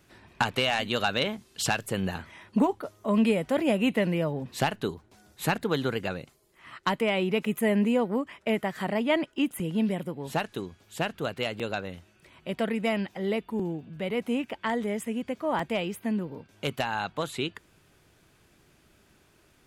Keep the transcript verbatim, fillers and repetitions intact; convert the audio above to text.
Atea jo gabe, sartzen da. Guk ongi etorri egiten diogu. Sartu, sartu beldurrik gabe. Atea irekitzen diogu eta jarraian hitz egin behar dugu. Sartu, sartu atea jo gabe. Etorri den leku beretik alde ez egiteko atea izten dugu. Eta pozik,